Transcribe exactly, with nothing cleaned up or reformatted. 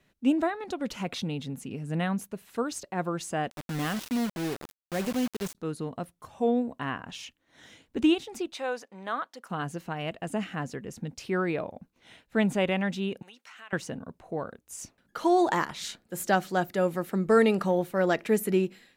The Environmental Protection Agency has announced the first ever set of national rules to regulate the disposal of coal ash. But the agency chose not to classify it as a hazardous material. For Inside Energy, Lee Patterson reports. Coal ash, the stuff left over from burning coal for electricity,